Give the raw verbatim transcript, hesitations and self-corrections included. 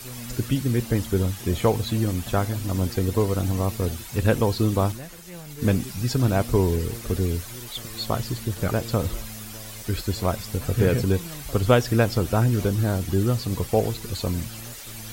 stabile midtbanespiller. Det er sjovt at sige om Xhaka, når man tænker på, hvordan han var for et halvt år siden bare. Men ligesom han er på, på det schweiziske ja. landshold, Østrig-Schweiz, der forfærder til lidt. På det schweiziske landshold, der er han jo den her leder, som går forrest, og som